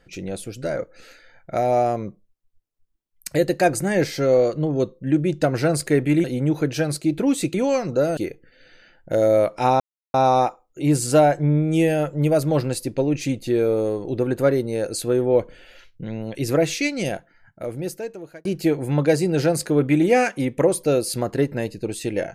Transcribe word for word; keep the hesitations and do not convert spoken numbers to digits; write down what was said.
Ничего не осуждаю. Это как, знаешь, ну вот любить там женское белье и нюхать женские трусики, да, а, а из-за не, невозможности получить удовлетворение своего извращения, вместо этого ходите в магазины женского белья и просто смотреть на эти труселя.